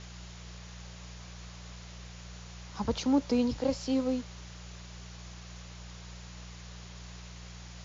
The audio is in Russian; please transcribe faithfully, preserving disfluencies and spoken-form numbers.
а почему ты некрасивый